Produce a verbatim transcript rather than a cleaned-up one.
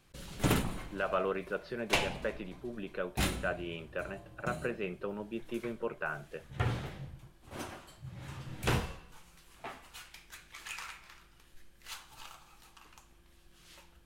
La valorizzazione degli aspetti di pubblica utilità di Internet rappresenta un obiettivo importante.